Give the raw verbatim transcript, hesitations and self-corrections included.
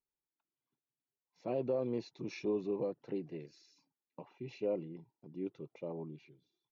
Seidel missed two shows over three days, officially due to travel issues.